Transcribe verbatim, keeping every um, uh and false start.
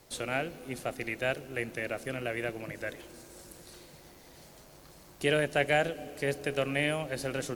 personal y facilitar la integración en la vida comunitaria. Quiero destacar que este torneo es el resultado